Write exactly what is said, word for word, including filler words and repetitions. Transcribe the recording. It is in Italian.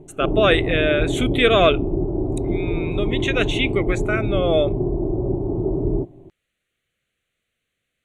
Poi eh, su Tirol mh, non vince da cinque quest'anno.